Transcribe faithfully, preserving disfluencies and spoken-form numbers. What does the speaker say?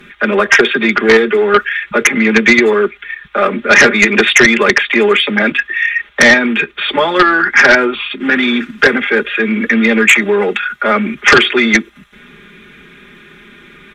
an electricity grid or a community or um, a heavy industry like steel or cement. And smaller has many benefits in, in the energy world. Um, firstly, you